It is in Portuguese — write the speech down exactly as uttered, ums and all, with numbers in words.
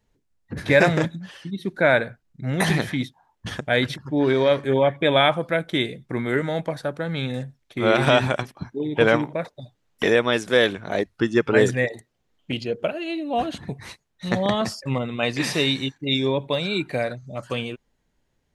que era muito difícil, cara. Muito difícil. Aí, tipo, eu, eu apelava pra quê? Pro meu irmão passar pra mim, né? Que ele, ele Ele é, conseguiu passar. ele é mais velho, aí tu pedia pra Mas, ele. velho, pedia pra ele, lógico. Nossa, mano, mas esse aí, esse aí eu apanhei, cara. Apanhei.